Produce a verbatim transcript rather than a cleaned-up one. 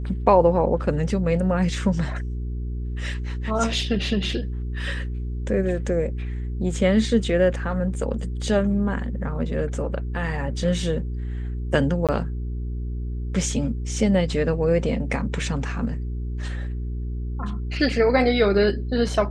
不报的话，我可能就没那么爱出门。啊，是是是，对对对，以前是觉得他们走的真慢，然后觉得走的，哎呀，真是等的我不行。现在觉得我有点赶不上他们。啊，是是，我感觉有的就是小